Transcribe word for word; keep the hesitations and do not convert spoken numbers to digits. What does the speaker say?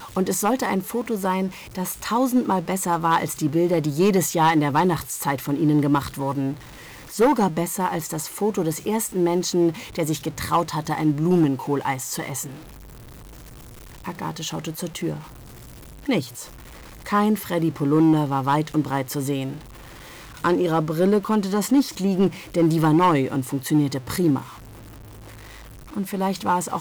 Und es sollte ein Foto sein, das tausendmal besser war als die Bilder, die jedes Jahr in der Weihnachtszeit von ihnen gemacht wurden. Sogar besser als das Foto des ersten Menschen, der sich getraut hatte, ein Blumenkohleis zu essen. Agathe schaute zur Tür. Nichts. Kein Freddy Polunder war weit und breit zu sehen. An ihrer Brille konnte das nicht liegen, denn die war neu und funktionierte prima. Und vielleicht war es auch